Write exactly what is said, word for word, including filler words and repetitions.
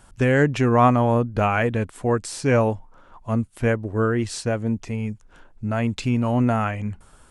There, Geronimo died at Fort Sill on February seventeenth, nineteen oh nine.